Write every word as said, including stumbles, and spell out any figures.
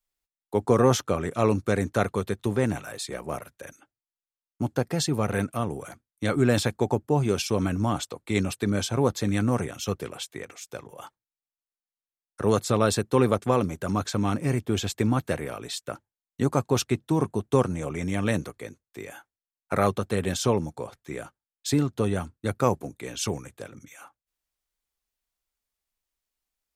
Koko roska oli alun perin tarkoitettu venäläisiä varten. Mutta Käsivarren alue ja yleensä koko Pohjois-Suomen maasto kiinnosti myös Ruotsin ja Norjan sotilastiedustelua. Ruotsalaiset olivat valmiita maksamaan erityisesti materiaalista, joka koski Turku-Tornio-linjan lentokenttiä, rautateiden solmukohtia, siltoja ja kaupunkien suunnitelmia.